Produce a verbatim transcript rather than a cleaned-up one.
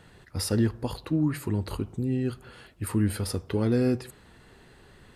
Il va salir partout, il faut l'entretenir, il faut lui faire sa toilette.